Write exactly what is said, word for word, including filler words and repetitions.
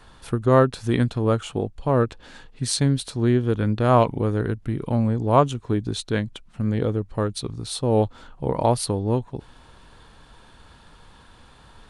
With regard to the intellectual part, he seems to leave it in doubt whether it be only logically distinct from the other parts of the soul, or also local.